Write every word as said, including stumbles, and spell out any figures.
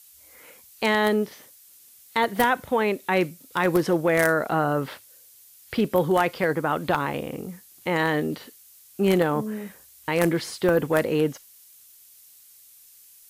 And at that point, I I was aware of people who I cared about dying. And, you know, mm. I understood what AIDS